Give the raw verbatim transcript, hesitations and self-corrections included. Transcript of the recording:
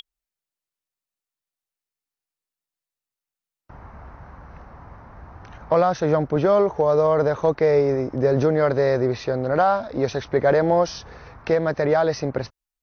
Hola, soy Joan Pujol, jugador de hockey del Júnior de División de Honor A, y os explicaremos qué material es imprescindible.